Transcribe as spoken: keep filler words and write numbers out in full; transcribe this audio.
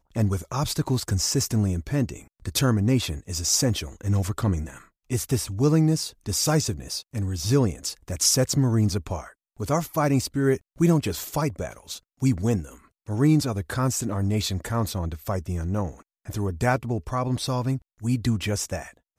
And with obstacles consistently impending, determination is essential in overcoming them. It's this willingness, decisiveness, and resilience that sets Marines apart. With our fighting spirit, we don't just fight battles, we win them. Marines are the constant our nation counts on to fight the unknown. And through adaptable problem solving, we do just that.